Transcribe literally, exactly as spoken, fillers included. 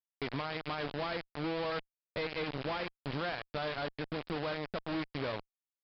My my wife wore a, a white dress. I, I just went to a wedding a couple weeks ago.